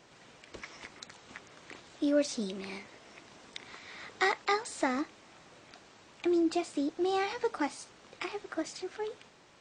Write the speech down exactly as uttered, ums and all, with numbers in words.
Your tea, man. Uh, Elsa. I mean, Jessie, may I have a quest? I have a question for you.